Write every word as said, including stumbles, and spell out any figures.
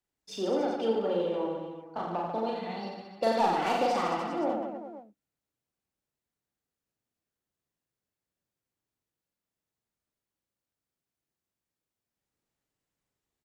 Xỉu là kêu về rồi, còn bọn tôi hả, chơi thoải mái, chơi xài lắm luôn.